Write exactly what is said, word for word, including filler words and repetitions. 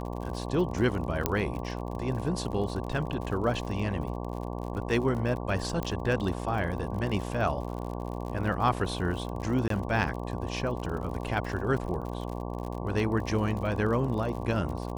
and still driven by rage, the Invincibles attempted to rush the enemy, but they were met by such a deadly fire that many fell, and their officers drew them back to the shelter of the captured earthworks, where they were joined by their own light guns